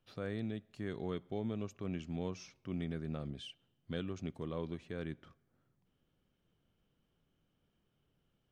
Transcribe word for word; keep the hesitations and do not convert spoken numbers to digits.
θα είναι και ο επόμενος τονισμός του Νίνε Δυνάμεις. Μέλος Νικολάου Δοχιαρίτου.